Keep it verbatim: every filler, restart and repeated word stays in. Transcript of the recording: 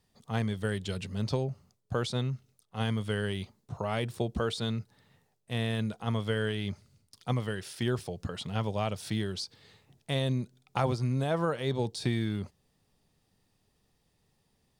I'm a very judgmental person. I'm a very prideful person, and I'm a very, I'm a very fearful person. I have a lot of fears, and I was never able to